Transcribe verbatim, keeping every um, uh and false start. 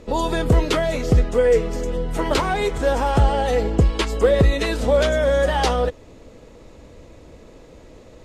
Moving from grace to grace, from height to high, spreading his word out.